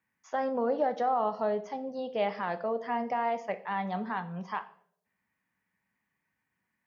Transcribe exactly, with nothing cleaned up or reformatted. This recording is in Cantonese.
細妹約左我去青衣嘅夏高灘街食晏飲下午茶